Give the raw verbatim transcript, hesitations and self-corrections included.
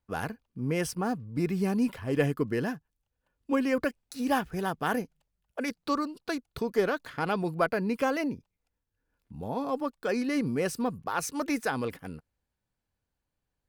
बार मेसमा बिरयानी खाइरहेको बेला मैले एउटा किरा फेला पारेँ अनि तुरुन्तै थुकेर खाना मुखबाट निकालेँ नि। म अब कहिल्यै मेसमा बासमती चामल खान्नँ।